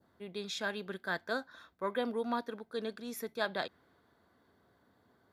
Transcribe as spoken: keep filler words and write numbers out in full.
Nurdin Syari berkata, program Rumah Terbuka Negeri setiap daerah